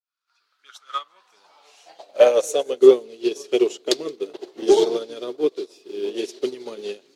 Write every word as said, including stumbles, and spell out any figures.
А самое главное, есть хорошая команда, есть желание работать, есть понимание